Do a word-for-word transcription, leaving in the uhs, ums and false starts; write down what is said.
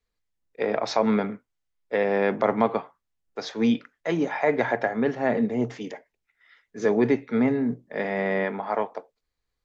آه، أصمم، آه، برمجة، تسويق، أي حاجة هتعملها إن هي تفيدك، زودت من آه، مهاراتك.